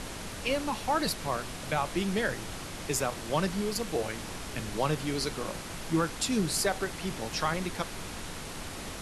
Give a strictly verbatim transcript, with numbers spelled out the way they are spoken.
And the hardest part about being married is that one of you is a boy and one of you is a girl. You are two separate people trying to come